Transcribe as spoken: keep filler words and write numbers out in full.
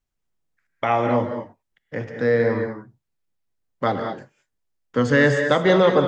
Ah, bro. Este, vale. Entonces, ¿estás viendo la pantalla?